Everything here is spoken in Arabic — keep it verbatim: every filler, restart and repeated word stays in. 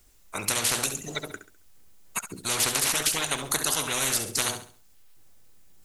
انت لو شديت حيلك، لو شديت حيلك شويه كان ممكن تاخد جوائز وبتاع.